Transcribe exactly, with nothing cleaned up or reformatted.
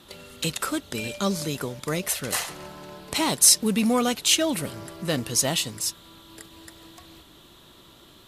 It could be a legal breakthrough. Pets would be more like children than possessions.